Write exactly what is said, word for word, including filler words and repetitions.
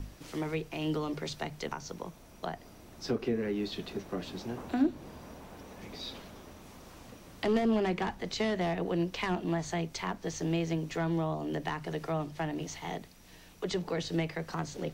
from every angle and perspective possible. What? It's okay that I used your toothbrush, isn't it? Mm-hmm. Thanks. And then when I got the chair there, it wouldn't count unless I tapped this amazing drum roll in the back of the girl in front of me's head, which of course would make her constantly